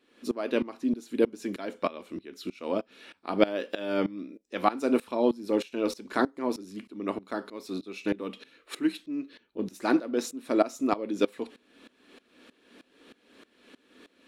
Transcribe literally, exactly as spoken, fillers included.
und so weiter, macht ihn das wieder ein bisschen greifbarer für mich als Zuschauer. Aber ähm, er warnt seine Frau, sie soll schnell aus dem Krankenhaus, also sie liegt immer noch im Krankenhaus, sie soll schnell dort flüchten und das Land am besten verlassen, aber dieser Flucht